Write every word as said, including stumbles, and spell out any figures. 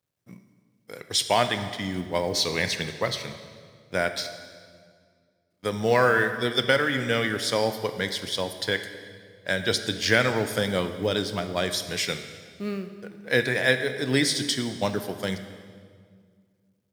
responding to you while also answering the question, that the more, the, the better you know yourself, what makes yourself tick, and just the general thing of what is my life's mission, mm. it, it, it leads to two wonderful things.